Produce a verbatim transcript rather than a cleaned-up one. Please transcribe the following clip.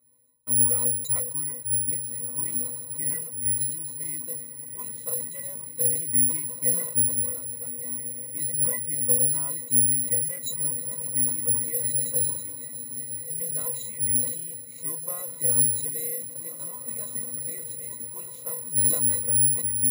अनुराग ठाकुर, हरदीप सिंह पुरी, किरण रिजिजू समेत कुल सत्त जणिਆਂ ਨੂੰ ਤਰੱਕੀ ਦੇ ਕੇ ਕੈਬਨਿਟ ਮੰਤਰੀ ਬਣਾ ਦਿੱਤਾ ਗਿਆ। ਇਸ ਨਵੇਂ ਫੇਰ ਬਦਲ ਨਾਲ ਕੇਂਦਰੀ ਕੈਬਨਿਟ 'ਚ ਮੰਤਰੀਆਂ ਦੀ ਗਿਣਤੀ ਵੱਧ ਕੇ ਅਠੱਤਰ ਹੋ ਗਈ ਹੈ। मीनाक्षी लेखी, शोभा करांजले ਅਤੇ ਅਨੁਪ੍ਰਿਆ ਸਿੰਘ ਪਟੇਲ ਸਮੇਤ ਕੁੱਲ ਸੱਤ ਮਹਿਲਾ ਮੈਂਬਰਾਂ ਨੂੰ ਕੇਂਦਰੀ